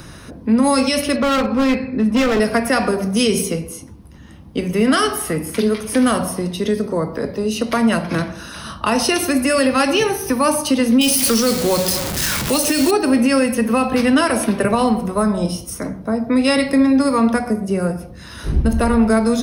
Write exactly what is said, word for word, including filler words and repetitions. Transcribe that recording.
Но если бы вы сделали хотя бы в десять и в двенадцать с ревакцинацией через год, это еще понятно. А сейчас вы сделали в одиннадцать, у вас через месяц уже год. После года вы делаете два превинара с интервалом в два месяца. Поэтому я рекомендую вам так и сделать. На втором году